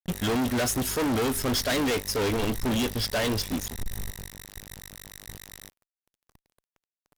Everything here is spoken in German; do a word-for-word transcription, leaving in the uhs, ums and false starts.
Lund lassen Funde von Steinwerkzeugen und polierten Steinen schließen.